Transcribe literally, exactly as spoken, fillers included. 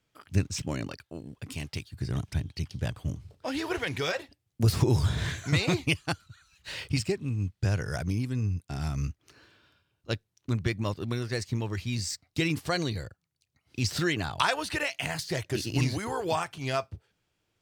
this morning. I'm like, oh, I can't take you because I don't have time to take you back home. Oh, he would have been good. With who? Me? Yeah. He's getting better. I mean, even um, like when Big Mouth, when those guys came over, he's getting friendlier. He's three now. I was going to ask that because when we were walking up